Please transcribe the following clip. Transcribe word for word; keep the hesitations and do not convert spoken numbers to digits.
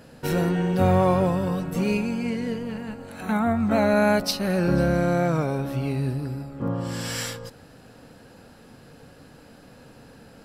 Even though, dear, how much I love you.